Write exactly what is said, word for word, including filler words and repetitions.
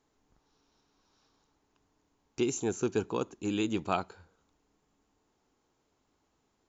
песня супер кот и леди баг